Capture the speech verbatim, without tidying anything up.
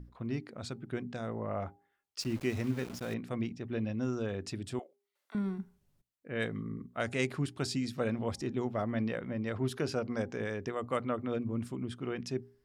kronik, og så begyndte der jo at tikke henvendelser ind fra medier, blandt andet øh, T V to. Mm. Øhm, og jeg kan ikke huske præcis, hvordan vores dialog var, men jeg, men jeg husker sådan, at øh, det var godt nok noget af en mundfuld. Nu skulle du ind til